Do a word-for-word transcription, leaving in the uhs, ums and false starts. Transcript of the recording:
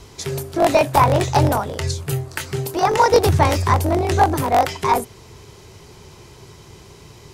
through their talent and knowledge. P M Modi defines Atmanirbhar Bharat as